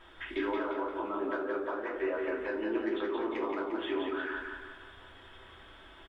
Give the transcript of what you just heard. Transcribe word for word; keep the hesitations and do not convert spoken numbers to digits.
Y luego la labor fundamental del padre es hacerse al niño que soy como que una función